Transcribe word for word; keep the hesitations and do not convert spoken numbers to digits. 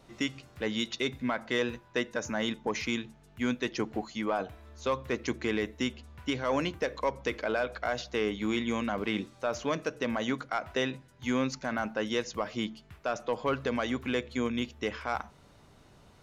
Tik leyich makel teitasnail poshil yun techukujival. Sok techukeletik tijaunik tekoptek alal kashte yuil yun abril. Tas suenta temayuk atel yuns kanantayels bajik. Tas tohol temayuk lek yunik teja.